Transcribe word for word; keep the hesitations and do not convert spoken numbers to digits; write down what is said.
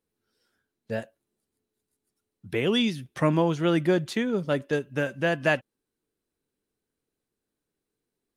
that Bayley's promo was really good too. Like the the that that